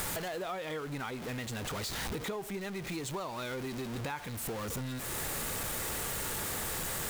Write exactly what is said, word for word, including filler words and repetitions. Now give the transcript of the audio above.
And I, I, you know, I, I mentioned that twice. The Kofi and M V P as well, or the, the, the back and forth, and